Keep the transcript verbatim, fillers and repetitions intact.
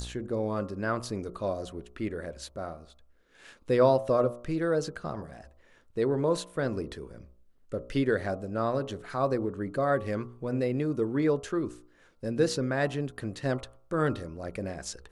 should go on denouncing the cause which Peter had espoused. They all thought of Peter as a comrade. They were most friendly to him. But Peter had the knowledge of how they would regard him when they knew the real truth, and this imagined contempt burned him like an acid.